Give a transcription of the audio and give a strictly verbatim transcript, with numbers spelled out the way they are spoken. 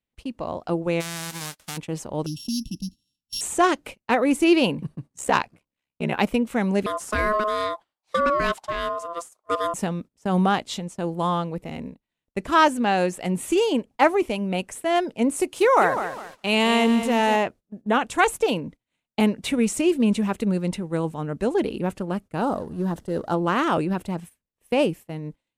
people, aware, more conscious, older people, suck at receiving. Suck. You know, I think from living so many human lifetimes and just living so, so much and so long within the cosmos and seeing everything makes them insecure and uh, not trusting. And to receive means you have to move into real vulnerability. You have to let go. You have to allow. You have to have faith and